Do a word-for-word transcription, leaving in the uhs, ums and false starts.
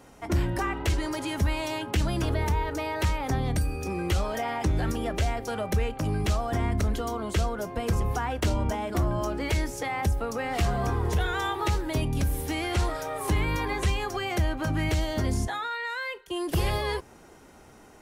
Car keeping with your friend, you ain't even have man lying on you. You know that, got me a bag for the brick, you know that. Control, don't slow the pace if I throw back all this ass for real. Drama make you feel, fantasy with a bill, it's all I can give.